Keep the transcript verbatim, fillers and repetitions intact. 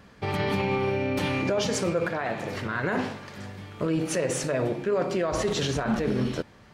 Došli smo do kraja tretmana. Lice je sve upilo, ti osjećaš zategnuto.